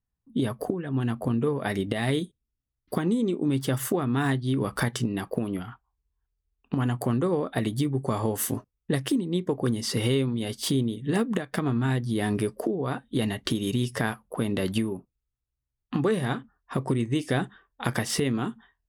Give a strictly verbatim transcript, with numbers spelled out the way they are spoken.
ya kula, Mwanakondoo alidai, "Kwa nini umechafua maji wakati ninakunywa?" Mwanakondoo alijibu kwa hofu, "Lakini nipo kwenye sehemu ya chini, labda kama maji yangekuwa yanatiririka kwenda juu." Mbweha hakuridhika, akasema,